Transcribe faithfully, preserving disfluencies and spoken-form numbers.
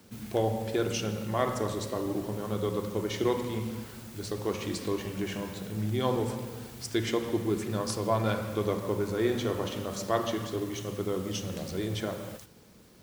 Po pierwszego marca zostały uruchomione dodatkowe środki w wysokości sto osiemdziesiąt milionów. Z tych środków były finansowane dodatkowe zajęcia właśnie na wsparcie psychologiczno-pedagogiczne, na zajęcia